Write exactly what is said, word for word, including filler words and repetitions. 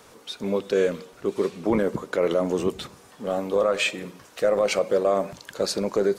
Sunt multe lucruri bune pe care le-am văzut la Andorra și chiar v-aș apela ca să nu cădeți